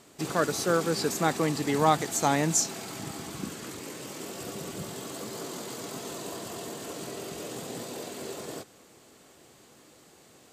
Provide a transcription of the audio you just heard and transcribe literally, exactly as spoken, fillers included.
car to service. It's not going to be rocket science.